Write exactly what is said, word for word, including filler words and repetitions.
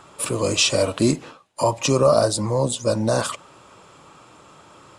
آفریقای شرقی آبجو را از موز و نخل